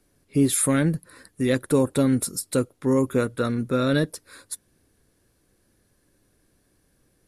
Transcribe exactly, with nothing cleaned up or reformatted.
His friend, the actor-turned-stockbroker Dan Burnett,